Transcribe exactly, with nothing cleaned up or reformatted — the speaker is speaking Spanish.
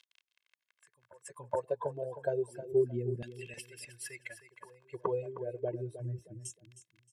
Se comporta como caducifolia durante la estación seca, que puede durar varios meses.